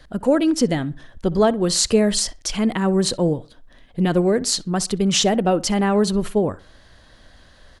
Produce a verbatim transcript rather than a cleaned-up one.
According to them, the blood was scarce ten hours old. In other words, must have been shed about ten hours before.